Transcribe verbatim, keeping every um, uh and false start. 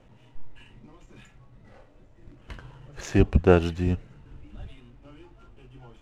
все, подожди.